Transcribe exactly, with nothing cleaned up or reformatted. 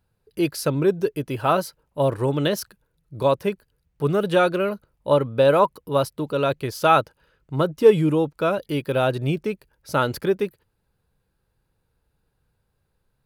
एक समृद्ध इतिहास और रोमनेस्क, गॉथिक, पुनर्जागरण और बैरोक़ वास्तुकला के साथ मध्य यूरोप का एक राजनीतिक, सांस्कृतिक